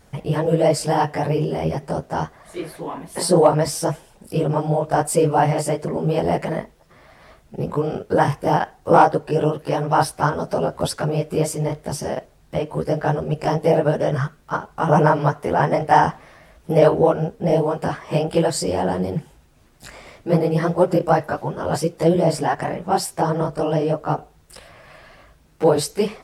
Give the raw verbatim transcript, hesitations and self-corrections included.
ihan yleislääkärille ja tota, siis Suomessa. Suomessa ilman muuta, että siinä vaiheessa ei tullut mieleenkään niin kun lähteä laatukirurgian vastaanotolle, koska minä tiesin, että se ei kuitenkaan ole mikään terveydenalan ammattilainen tämä neuvon, neuvontahenkilö siellä, niin menin ihan kotipaikkakunnalla sitten yleislääkärin vastaanotolle, joka poisti